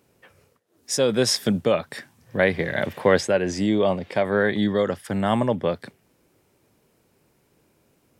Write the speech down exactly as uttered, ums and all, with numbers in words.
So this book right here, of course, that is you on the cover. You wrote a phenomenal book.